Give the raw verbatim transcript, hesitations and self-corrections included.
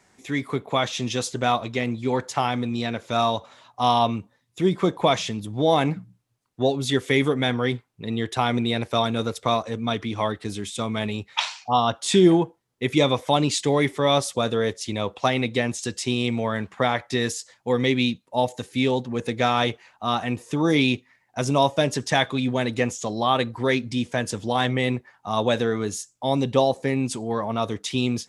Three quick questions just about, again, your time in the N F L. Um, three quick questions. One, what was your favorite memory in your time in the N F L? I know that's probably, it might be hard because there's so many. Uh, two, if you have a funny story for us, whether it's, you know, playing against a team or in practice or maybe off the field with a guy. Uh, and three, as an offensive tackle, you went against a lot of great defensive linemen, uh, whether it was on the Dolphins or on other teams.